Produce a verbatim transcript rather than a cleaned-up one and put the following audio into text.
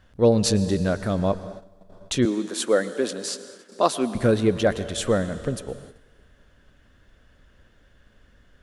Rowlandson did not come up to the swearing business, possibly because he objected to swearing on principle.